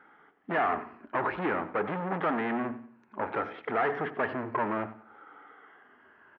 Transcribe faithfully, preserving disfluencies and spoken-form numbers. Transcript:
Ja, auch hier bei diesem Unternehmen, auf das ich gleich zu sprechen komme,